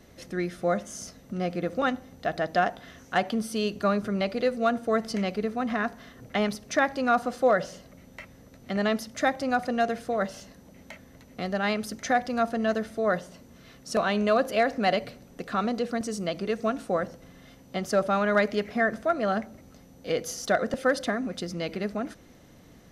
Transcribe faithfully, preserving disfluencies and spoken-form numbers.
three fourths, negative one, dot, dot, dot. I can see going from negative one fourth to negative one half, I am subtracting off a fourth, and then I'm subtracting off another fourth, and then I am subtracting off another fourth. So I know it's arithmetic. The common difference is negative one fourth, and so if I want to write the apparent formula, it's start with the first term, which is negative one.